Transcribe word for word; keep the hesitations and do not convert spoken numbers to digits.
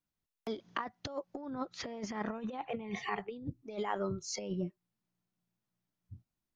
El acto uno se desarrolla en el jardín de la doncella.